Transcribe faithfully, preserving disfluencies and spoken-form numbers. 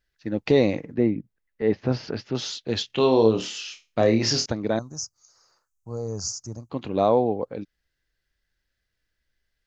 sino que de estas, estos, estos países tan grandes, pues tienen controlado el